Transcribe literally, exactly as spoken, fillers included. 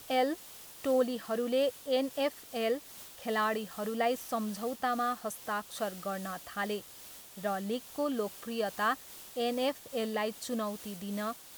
L टोलीहरूले NFL खेलाडीहरूलाई सम्झौतामा हस्ताक्षर गर्न थाले र लिगको लोकप्रियता एनएफएललाई चुनौती दिन